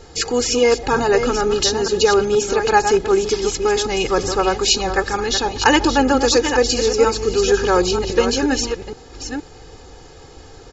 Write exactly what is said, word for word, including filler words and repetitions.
Dyskusje, panel ekonomiczny z udziałem ministra pracy i polityki społecznej Władysława Kosiniaka-Kamysza, ale to będą też eksperci ze Związku Dużych Rodzin. Będziemy